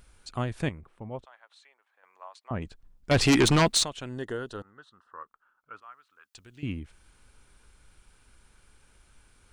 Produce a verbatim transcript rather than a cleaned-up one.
I think, from what I have seen of him last night, that he is not such a niggard and misanthrope as I was led to believe.